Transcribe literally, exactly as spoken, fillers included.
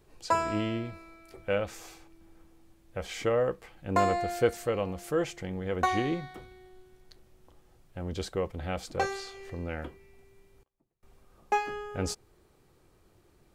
So E, F, F sharp, and then at the fifth fret on the first string we have a G, and we just go up in half steps from there. And